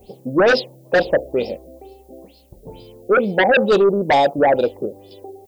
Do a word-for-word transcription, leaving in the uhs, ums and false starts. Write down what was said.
योग कर सकते हैं। एक बहुत जरूरी बात याद रखें,